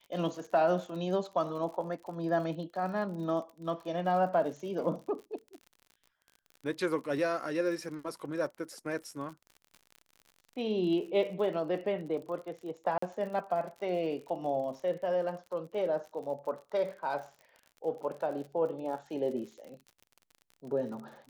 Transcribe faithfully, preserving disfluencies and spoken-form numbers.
en los Estados Unidos, cuando uno come comida mexicana, no, no tiene nada parecido. De hecho, allá, allá le dicen más comida Tex-Mex, ¿no? Sí, eh, bueno, depende, porque si estás en la parte como cerca de las fronteras, como por Texas o por California, así le dicen. Bueno,